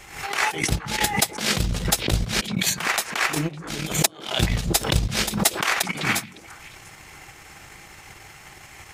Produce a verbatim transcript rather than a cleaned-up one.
Facebook keeps moving the fog.